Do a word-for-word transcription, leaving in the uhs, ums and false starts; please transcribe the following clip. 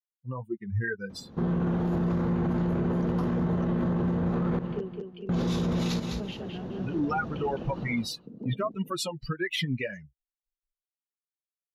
I don't know if we can hear this. Little Labrador puppies. He's got them for some prediction game.